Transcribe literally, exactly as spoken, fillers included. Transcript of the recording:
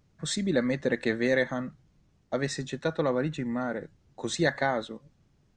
Possibile ammettere che Vehrehan avesse gettato la valigia in mare, così a caso?